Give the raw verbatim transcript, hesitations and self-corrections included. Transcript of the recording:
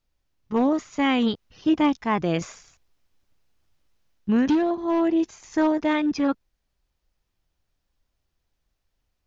防災、日高です。無料法律相談所